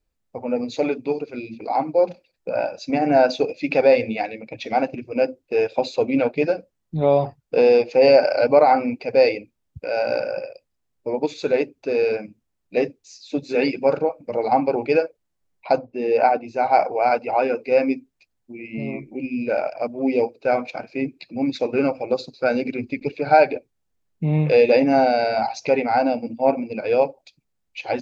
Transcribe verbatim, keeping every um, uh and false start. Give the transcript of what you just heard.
فكنا بنصلي الظهر في ال- في العنبر. فسمعنا سو- في كباين، يعني ما كانش معانا تليفونات آه، خاصة بينا وكده. اه. آه، فهي عبارة عن كباين. ف- فببص لقيت آه، لقيت صوت زعيق بره بره العنبر وكده. حد قاعد يزعق وقاعد يعيط جامد اه. ويقول ابويا وبتاع مش عارف ايه. المهم صلينا وخلصنا، طلعنا نجري نفتكر في حاجه. امم. آه، لقينا عسكري معانا منهار من العياط، مش عايز